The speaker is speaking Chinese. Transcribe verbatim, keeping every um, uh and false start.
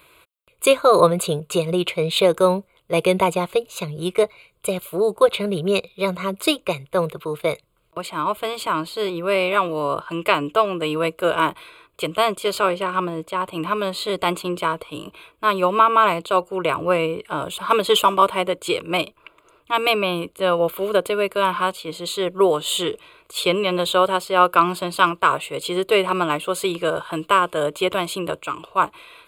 最后，我们请简立纯社工来跟大家分享一个在服务过程里面让他最感动的部分。我想要分享是一位让我很感动的一位个案，简单的介绍一下他们的家庭。他们是单亲家庭，那由妈妈来照顾两位，呃，他们是双胞胎的姐妹。那妹妹的我服务的这位个案，她其实是弱势。前年的时候，她是要刚升上大学，其实对他们来说是一个很大的阶段性的转换。